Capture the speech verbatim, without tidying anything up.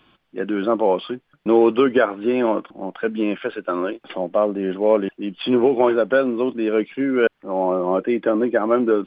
il y a deux ans passés. Nos deux gardiens ont, ont très bien fait cette année. Si on parle des joueurs, les, les petits nouveaux qu'on les appelle, nous autres, les recrues, euh, ont, ont été étonnés quand même de,